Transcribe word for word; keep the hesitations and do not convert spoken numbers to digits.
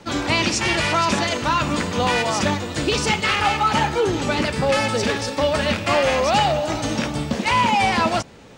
And he stood across that barroom floor. He said, now nobody move, and he pulled his forty-four. Oh.